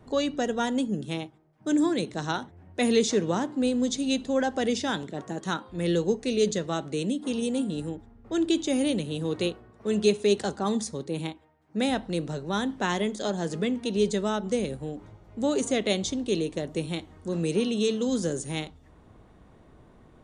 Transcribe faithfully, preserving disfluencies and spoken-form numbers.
कोई परवाह नहीं है। उन्होंने कहा, पहले शुरुआत में मुझे ये थोड़ा परेशान करता था। मैं लोगों के लिए जवाब देने के लिए नहीं हूँ। उनके चेहरे नहीं होते, उनके फेक अकाउंट्स होते हैं। मैं अपने भगवान, पेरेंट्स और हस्बैंड के लिए जवाबदेह हूँ। वो इसे अटेंशन के लिए करते हैं। वो मेरे लिए लूजर्स हैं।